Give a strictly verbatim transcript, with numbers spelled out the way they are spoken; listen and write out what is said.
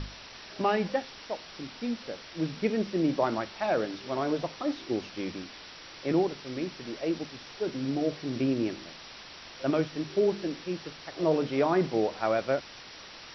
My desktop computer was given to me by my parents when I was a high school student in order for me to be able to study more conveniently. The most important piece of technology I bought, however,